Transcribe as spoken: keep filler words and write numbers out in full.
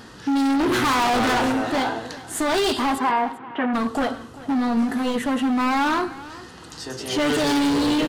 名牌的，对，所以它才这么贵。那么我们可以说什么？这件衣